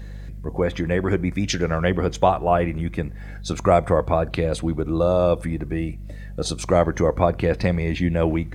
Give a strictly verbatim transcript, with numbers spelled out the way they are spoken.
request your neighborhood be featured in our neighborhood spotlight, and you can subscribe to our podcast. We would love for you to be a subscriber to our podcast. Tammy, as you know, we